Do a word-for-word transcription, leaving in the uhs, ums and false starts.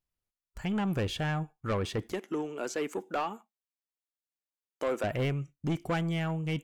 Tháng năm về sau, rồi sẽ chết luôn ở giây phút đó. Tôi và em đi qua nhau ngay